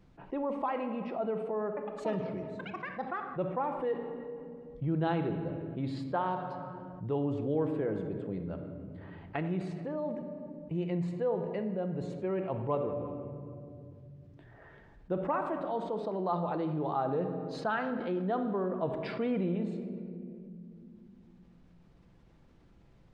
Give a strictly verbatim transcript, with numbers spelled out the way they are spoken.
They were fighting each other for centuries. The Prophet united them. He stopped those warfares between them. And he instilled, he instilled in them the spirit of brotherhood. The Prophet also sallallahu alaihi wasallam signed a number of treaties